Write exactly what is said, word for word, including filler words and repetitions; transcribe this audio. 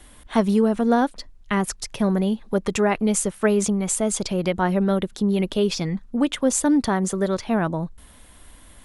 "Have you ever loved?" asked Kilmeny, with the directness of phrasing necessitated by her mode of communication, which was sometimes a little terrible.